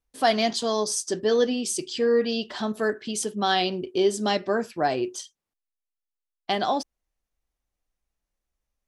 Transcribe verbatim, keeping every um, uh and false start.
financial stability, security, comfort, peace of mind is my birthright. And also